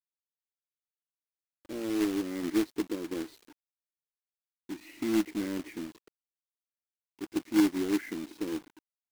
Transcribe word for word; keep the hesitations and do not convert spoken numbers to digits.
all around, just above us, these huge mansions with the view of the ocean. So